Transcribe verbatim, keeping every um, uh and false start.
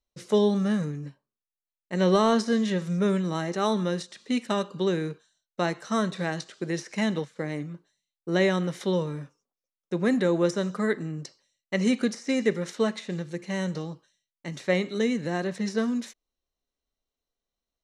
the full moon, and a lozenge of moonlight almost peacock blue by contrast with his candle frame, lay on the floor. The window was uncurtained, and he could see the reflection of the candle, and faintly that of his own face.